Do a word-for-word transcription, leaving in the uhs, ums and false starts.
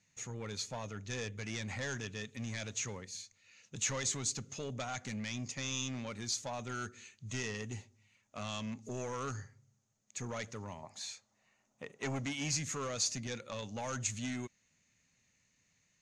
for what his father did, but he inherited it and he had a choice. The choice was to pull back and maintain what his father did, um, or to right the wrongs. It would be easy for us to get a large view